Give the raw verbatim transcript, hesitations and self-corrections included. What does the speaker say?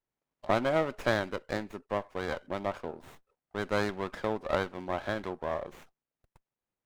I now have a tan that ends abruptly at my knuckles, where they were curled over my handlebars.